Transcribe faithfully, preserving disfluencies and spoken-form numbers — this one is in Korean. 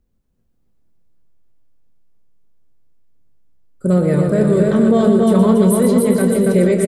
그러게요. 그래도 한번 경험이 있으시니까 좀 계획